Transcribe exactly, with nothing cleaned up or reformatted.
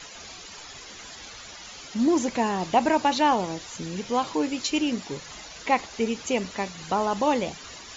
Музыка, добро пожаловать! Неплохую вечеринку, как перед тем, как балаболе.